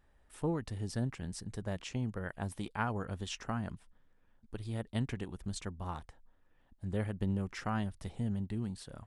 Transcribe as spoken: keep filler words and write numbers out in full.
forward to his entrance into that chamber as the hour of his triumph, but he had entered it with Mister Bott, and there had been no triumph to him in doing so.